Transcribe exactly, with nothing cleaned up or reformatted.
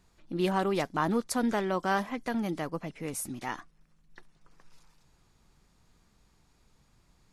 미화로 약 만 오천 달러가 할당된다고 발표했습니다.